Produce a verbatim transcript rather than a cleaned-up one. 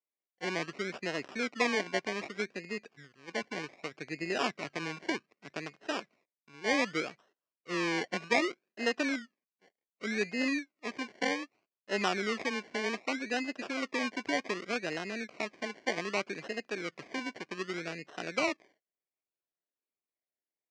הם מעדיפים לשמור תלות בנו, הרבה פעמים שזו התנגדות, לא יודעת מה לבחור, תגידי לי, אה, אתה מומחית, אתה מרצה, לא יודע. אז גם לא תמיד הם יודעים איך לבחור, או מאמינים שהם לבחרו נכון, וגם זה קשור לתאום ציפיות של, רגע, למה אני בכלל צריכה לבחור? אני באתי לשבת ולהיות פסיבית, ותגידי לי מה אני צריכה לדעת,